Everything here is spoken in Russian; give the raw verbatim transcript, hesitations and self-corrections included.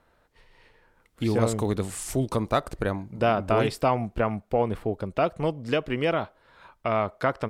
И Все... у вас какой-то full контакт прям? Да, бой? То есть там прям полный full контакт. Ну, для примера, как там